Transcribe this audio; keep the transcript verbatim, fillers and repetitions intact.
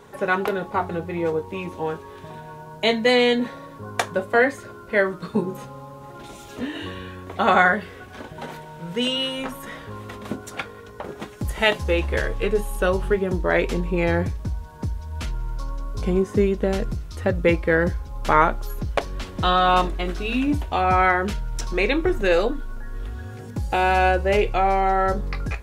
said I'm gonna pop in a video with these on. And then the first pair of boots are these Ted Baker. It is so freaking bright in here. Can you see that? Ted Baker box. Um, and these are made in Brazil. Uh, they are